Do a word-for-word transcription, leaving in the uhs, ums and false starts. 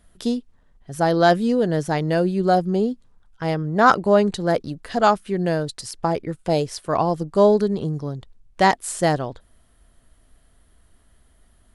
Key, as I love you and as I know you love me, I am not going to let you cut off your nose to spite your face for all the gold in England. That's settled.